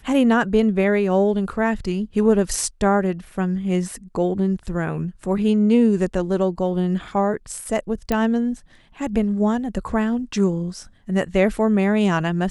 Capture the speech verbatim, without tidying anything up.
Had he not been very old and crafty, he would have started from his golden throne, for he knew that the little golden heart set with diamonds had been one of the crown jewels, and that therefore Mariana must